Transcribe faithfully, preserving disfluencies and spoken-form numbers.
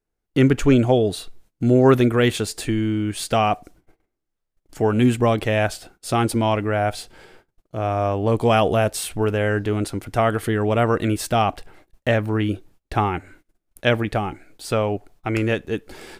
in between holes, more than gracious to stop for a news broadcast, sign some autographs. Uh, local outlets were there doing some photography or whatever, and he stopped every time. Every time. So, I mean, it, it,